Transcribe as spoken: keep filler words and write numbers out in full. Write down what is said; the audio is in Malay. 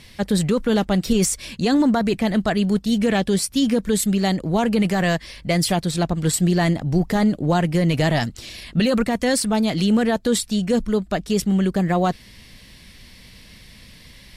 seratus dua puluh lapan kes yang membabitkan empat ribu tiga ratus tiga puluh sembilan warga negara dan seratus lapan puluh sembilan bukan warga negara. Beliau berkata sebanyak lima ratus tiga puluh empat kes memerlukan rawat